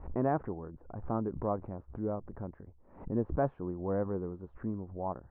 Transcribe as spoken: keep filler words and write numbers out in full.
And afterwards, I found it broadcast throughout the country, and especially wherever there was a stream of water.